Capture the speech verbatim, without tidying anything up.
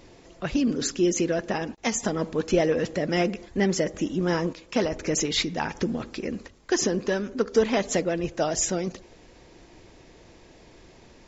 A himnusz kéziratán ezt a napot jelölte meg nemzeti imánk keletkezési dátumaként. Köszöntöm dr. Herczeg Anita asszonyt.